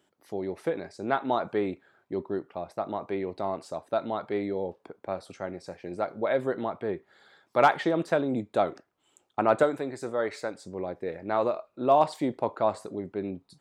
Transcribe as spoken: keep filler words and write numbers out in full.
for your fitness. And that might be your group class, that might be your dance stuff, that might be your personal training sessions, that whatever it might be. But actually, I'm telling you, don't. And I don't think it's a very sensible idea. Now, the last few podcasts that we've been